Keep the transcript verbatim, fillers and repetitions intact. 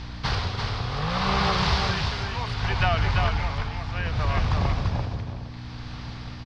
Придавливаю из-за этого.